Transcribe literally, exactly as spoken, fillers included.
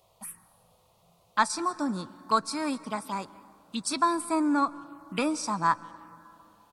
足元にご注意ください。いちばん線の電車は